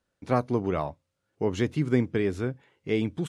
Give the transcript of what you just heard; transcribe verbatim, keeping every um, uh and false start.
Contrato laboral. O objetivo da empresa é impulsionar